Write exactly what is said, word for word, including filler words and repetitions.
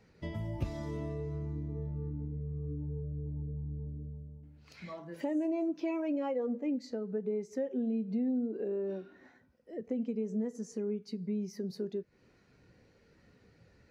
Feminine caring, I don't think so, but they certainly do uh, think it is necessary to be some sort of